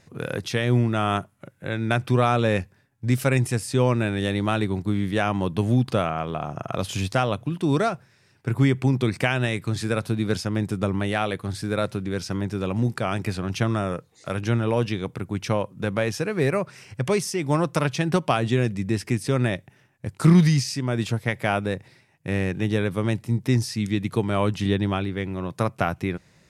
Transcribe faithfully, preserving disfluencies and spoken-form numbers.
c'è una naturale differenziazione negli animali con cui viviamo dovuta alla, alla società, alla cultura, per cui appunto il cane è considerato diversamente dal maiale, è considerato diversamente dalla mucca, anche se non c'è una ragione logica per cui ciò debba essere vero, e poi seguono trecento pagine di descrizione crudissima di ciò che accade eh, negli allevamenti intensivi e di come oggi gli animali vengono trattati